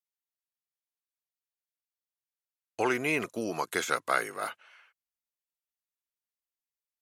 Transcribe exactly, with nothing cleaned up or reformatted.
Oli niin kuuma kesäpäivä.